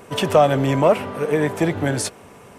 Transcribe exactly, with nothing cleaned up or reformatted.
İki tane mimar, elektrik mühendisi.